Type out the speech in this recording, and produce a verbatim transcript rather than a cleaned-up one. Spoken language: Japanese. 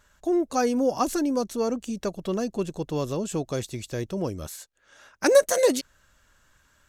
今回も朝にまつわる聞いたことない古事ことわざを紹介していきたいと思います。あなたのじ